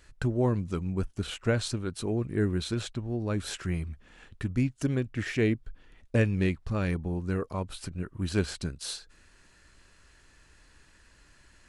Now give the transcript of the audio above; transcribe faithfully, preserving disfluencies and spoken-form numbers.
to warm them with the stress of its own irresistible life stream, to beat them into shape and make pliable their obstinate resistance.